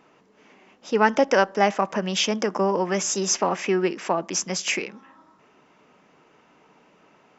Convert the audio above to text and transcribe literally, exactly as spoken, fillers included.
he wanted to apply for permission to go overseas for a few week for a business trip